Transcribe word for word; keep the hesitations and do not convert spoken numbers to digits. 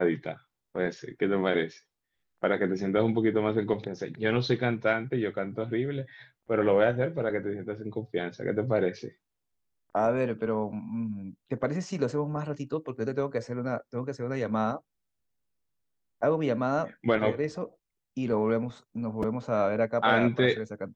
Adita, pues, ¿qué te parece? Para que te sientas un poquito más en confianza. Yo no soy cantante, yo canto horrible, pero lo voy a hacer para que te sientas en confianza. ¿Qué te parece? A ver, pero mm, ¿te parece si lo hacemos más ratito? Porque yo tengo que hacer una, tengo que hacer una llamada. Hago mi llamada, Bueno, regreso y lo volvemos, nos volvemos a ver acá para, para hacer antes, esa canción.